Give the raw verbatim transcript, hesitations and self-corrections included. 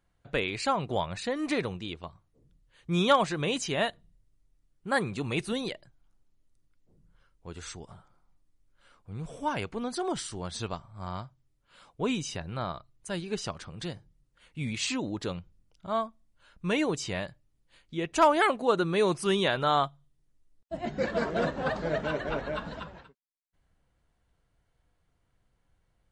北上广深这种地方，你要是没钱，那你就没尊严。我就说，我说话也不能这么说，是吧？啊，我以前呢，在一个小城镇，与世无争啊，没有钱，也照样过得没有尊严呢。